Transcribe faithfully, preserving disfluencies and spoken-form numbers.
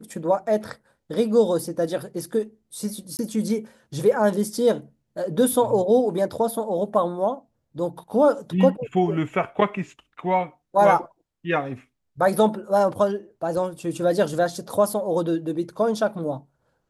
tu dois être rigoureux. C'est-à-dire, est-ce que si, tu si tu dis, je vais investir euh, deux cents euros ou bien trois cents euros par mois, donc quoi, quoi Il il faut le faire quoi qu'il quoi, quoi voilà. qu'il arrive. Par exemple, ouais, on prend- par exemple tu, tu vas dire, je vais acheter trois cents euros de, de Bitcoin chaque mois.